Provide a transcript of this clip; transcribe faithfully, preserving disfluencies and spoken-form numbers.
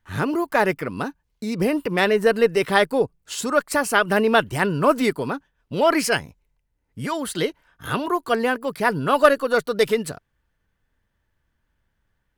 हाम्रो कार्यक्रममा इभेन्ट म्यानेजरले देखाएको सुरक्षा सावधानीमा ध्यान नदिएकोमा म रिसाएँ। यो उसले हाम्रो कल्याणको ख्याल नगरेको जस्तो देखिन्छ।